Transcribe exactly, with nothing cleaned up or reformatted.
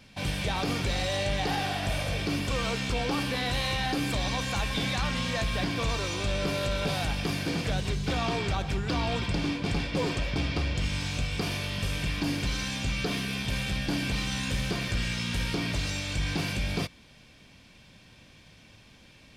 破れぶっ壊せその先が見えてくる Cause you go like a road